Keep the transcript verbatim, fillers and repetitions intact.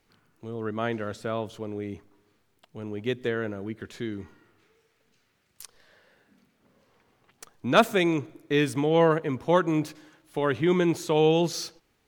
We'll remind ourselves when we when we get there in a week or two. Nothing is more important for human souls